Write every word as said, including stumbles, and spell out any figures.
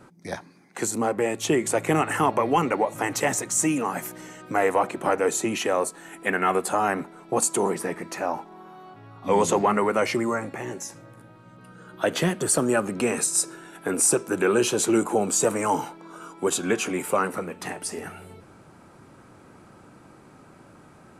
Yeah. Because of my bad cheeks, I cannot help but wonder what fantastic sea life may have occupied those seashells in another time, what stories they could tell. I also wonder whether I should be wearing pants. I chat to some of the other guests and sip the delicious lukewarm Sauvignon, which is literally flowing from the taps here.